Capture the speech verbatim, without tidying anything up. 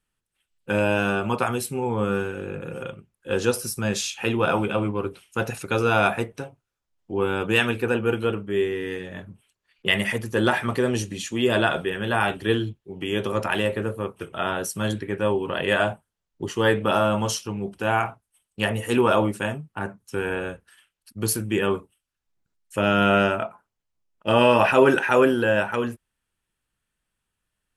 آه مطعم اسمه آه جاست سماش، حلو قوي قوي برضه، فاتح في كذا حتة. وبيعمل كده البرجر ب يعني حتة اللحمة كده مش بيشويها، لا بيعملها على الجريل وبيضغط عليها كده، فبتبقى سماشد كده ورقيقة، وشوية بقى مشروم وبتاع. يعني حلوة قوي، فاهم؟ هت تتبسط بيه قوي. ف اه حاول حاول حاول